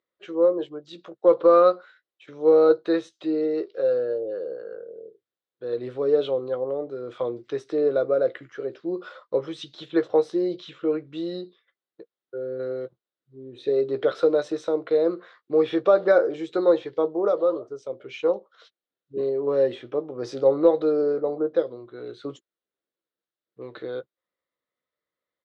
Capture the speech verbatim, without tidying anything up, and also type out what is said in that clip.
tu vois? Mais je me dis pourquoi pas, tu vois, tester, heu, bah, les voyages en Irlande, heu, enfin tester là-bas la culture et tout. En plus, ils kiffent les Français, ils kiffent le rugby, heu, mmh, c'est des personnes assez simples quand même. Bon, il fait pas ga justement, il fait pas beau là-bas, donc ça, c'est un peu chiant. Mais ouais, il fait pas beau, bah, c'est dans le nord de l'Angleterre, donc heu, c'est au-dessus. Donc heu